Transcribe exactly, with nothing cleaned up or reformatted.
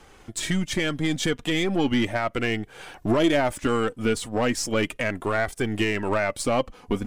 Two championship game will be happening right after this Rice Lake and Grafton game wraps up, with